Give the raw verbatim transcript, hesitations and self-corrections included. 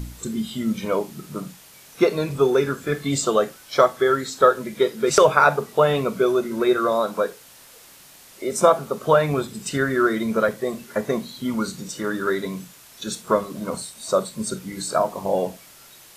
to be huge. You know, the, getting into the later fifties, so like Chuck Berry starting to get, they still had the playing ability later on, but it's not that the playing was deteriorating, but I think I think he was deteriorating just from, you know, substance abuse, alcohol,